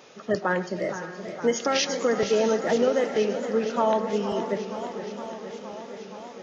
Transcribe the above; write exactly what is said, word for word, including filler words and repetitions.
clip onto this. And as far as for the damage, I know that they recalled the, the